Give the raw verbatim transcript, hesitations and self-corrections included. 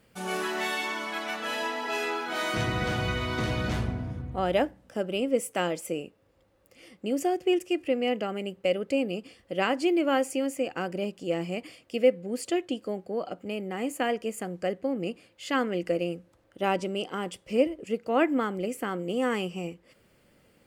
और अब खबरें विस्तार से। न्यू साउथ वेल्स के प्रीमियर डोमिनिक पेरोटे ने राज्य निवासियों से आग्रह किया है कि वे बूस्टर टीकों को अपने नए साल के संकल्पों में शामिल करें। राज्य में आज फिर रिकॉर्ड मामले सामने आए हैं।